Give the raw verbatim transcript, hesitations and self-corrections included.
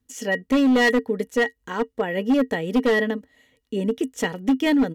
ശ്രദ്ധയില്ലാതെ കുടിച്ച ആ പഴകിയ തൈര് കാരണം എനിക്ക് ഛർദ്ദിക്കാൻ വന്നു.